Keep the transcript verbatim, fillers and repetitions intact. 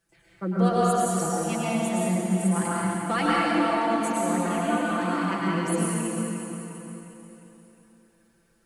From books to images and things like find out